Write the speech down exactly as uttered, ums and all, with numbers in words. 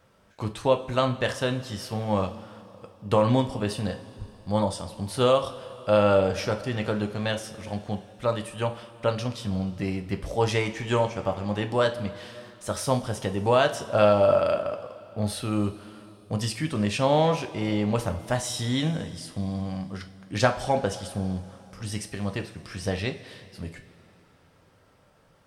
côtoie plein de personnes qui sont euh, dans le monde professionnel. Mon ancien sponsor, euh, je suis acteur d'une école de commerce, je rencontre plein d'étudiants, plein de gens qui montent des, des projets étudiants, tu vois, pas vraiment des boîtes, mais ça ressemble presque à des boîtes. Euh, on, se, on discute, on échange, et moi ça me fascine. Ils sont, j'apprends parce qu'ils sont plus expérimentés, parce que plus âgés, ils ont vécu